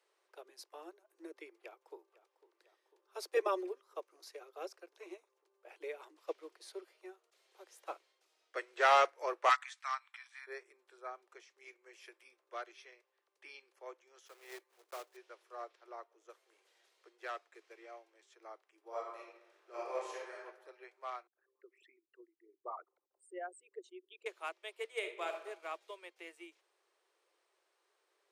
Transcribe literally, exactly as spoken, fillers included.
का मेज़बान नदीम याकूब। हस्बे मामूल खबरों से आगाज करते हैं। पहले अहम खबरों की सुर्खियां। पाकिस्तान पंजाब और पाकिस्तान के ज़ेरे इंतज़ाम कश्मीर में शदीद बारिशें, तीन फौजियों समेत मुतअद्दिद अफराद हलाक व जख्मी। पंजाब के दरियाओं में सैलाब की वार्निंग। लाहौर से अब्दुल रहमान, तफसील थोड़ी देर बाद। सियासी कशीदगी के खात्मे के लिए एक बार फिर राब्तों में तेजी।